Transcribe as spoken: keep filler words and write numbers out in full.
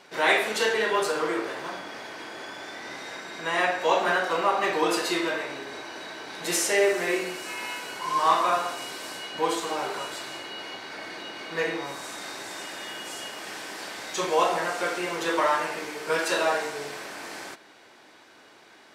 Bright future के लिए बहुत ज़रूरी होता है ना। मैं बहुत मेहनत करूँगा अपने गोल्स अचीव करने के लिए, जिससे मेरी माँ का बोझ थोड़ा हल्का हो सके। मेरी माँ जो बहुत मेहनत करती है मुझे पढ़ाने के लिए, घर चला रही है,